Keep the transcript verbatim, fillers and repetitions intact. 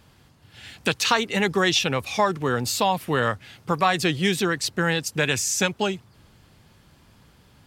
The tight integration of hardware and software provides a user experience that is simply